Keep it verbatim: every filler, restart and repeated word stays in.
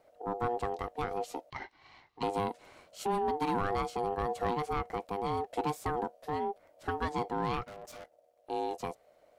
오 번 정도면 할 수 있다. 근데 이제 시민분들이 원하시는 건 저희가 생각할 때는 비례성 높은 선거제도의 이제